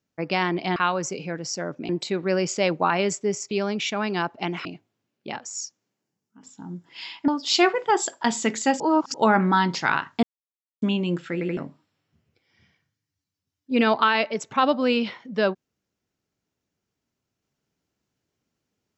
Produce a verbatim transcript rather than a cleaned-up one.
again, and how is it here to serve me? And to really say, why is this feeling showing up? And how? Yes. Awesome. Well, share with us a success or a mantra and meaning for you. You know, I it's probably the